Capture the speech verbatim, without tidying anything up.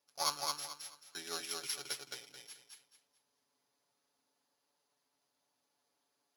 one month for your specific need.